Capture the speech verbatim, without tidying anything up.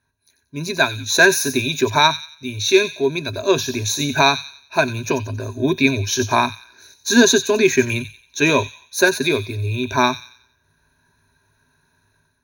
民进党以 百分之三十点一九 领先国民党的 百分之二十点四一 和民众党的 百分之五点五四， 执政市中立选民只有 百分之三十六点零一。